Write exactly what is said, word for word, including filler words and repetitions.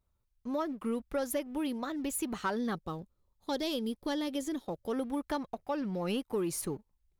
মই গ্ৰুপ প্ৰজেক্টবোৰ ইমান বেছি ভাল নাপাওঁ। সদায় এনেকুৱা লাগে যেন সকলোবোৰ কাম অকল ময়েই কৰিছোঁ।